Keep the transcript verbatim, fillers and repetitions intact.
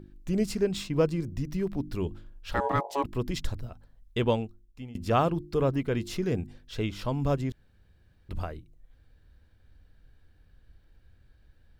তিনি ছিলেন শিবাজীর দ্বিতীয় পুত্র, সাম্রাজ্যের প্রতিষ্ঠাতা এবং তিনি যার উত্তরাধিকারী ছিলেন সেই সম্ভাজির ভাই।